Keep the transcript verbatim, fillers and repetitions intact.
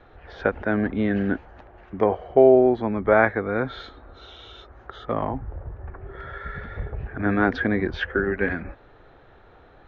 set them in the holes on the back of this, so, and then that's going to get screwed in.